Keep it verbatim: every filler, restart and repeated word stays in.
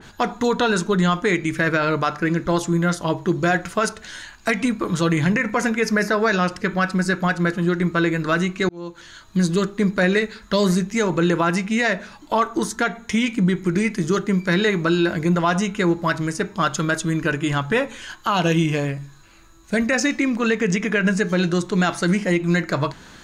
और total score यहाँ पे पचासी है। अगर बात करेंगे toss winners of to bat first, अस्सी sorry hundred percent case match हुआ है। लास्ट के पाँच में से पाँच मैच में जो टीम पहले गेंदबाजी की है वो मीन्स जो टीम पहले टॉस जीती है वो बल्लेबाजी की है, और उसका ठीक विपरीत जो टीम पहले बल्ले गेंदबाजी की है वो पाँच में से पाँचों मैच विन करके यहाँ पे आ रही है। फैंटेसी टीम को लेकर जिक्र करने से पहले दोस्तों मैं आप सभी का एक मिनट का वक्त